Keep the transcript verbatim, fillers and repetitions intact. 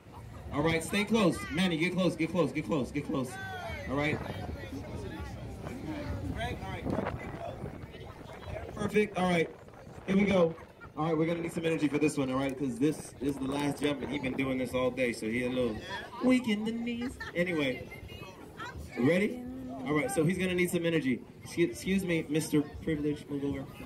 All right, stay close. Manny, get close, get close, get close, get close. All right. Greg, all right. Perfect. All right, here we go. All right, we're gonna need some energy for this one, all right? Because this is the last jump, and he's been doing this all day, so he's a little weak in the knees. Anyway, ready? All right, so he's gonna need some energy. Excuse me, Mister Privilege, move over.